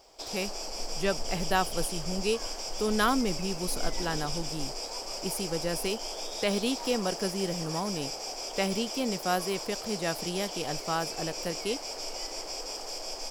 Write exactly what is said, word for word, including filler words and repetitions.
ہے جب اہداف وسیع ہوں گے تو نام میں بھی وسعت لانا ہوگی اسی وجہ سے تحریک کے مرکزی رہنماؤں نے تحریک نفاذ فقہ جعفریہ کے الفاظ الگ کر کے